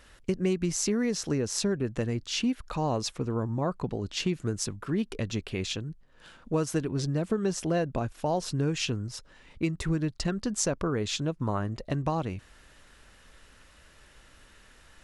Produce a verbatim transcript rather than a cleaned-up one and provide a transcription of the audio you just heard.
It may be seriously asserted that a chief cause for the remarkable achievements of Greek education was that it was never misled by false notions into an attempted separation of mind and body.